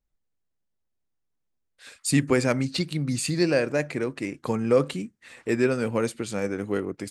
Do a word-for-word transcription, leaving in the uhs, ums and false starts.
Sí, pues a mí Chica Invisible, la verdad, creo que con Loki es de los mejores personajes del juego. Te